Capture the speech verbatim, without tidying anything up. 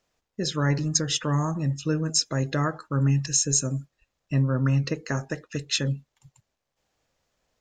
His writings are strong, influenced by dark romanticism and romantic Gothic fiction.